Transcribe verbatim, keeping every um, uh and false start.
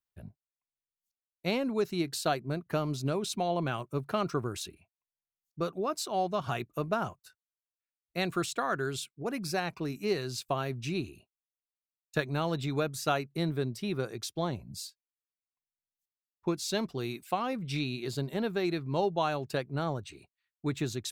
And with the excitement comes no small amount of controversy. But what's all the hype about? And for starters, what exactly is five G? Technology website Inventiva explains. Put simply, five G is an innovative mobile technology which is expected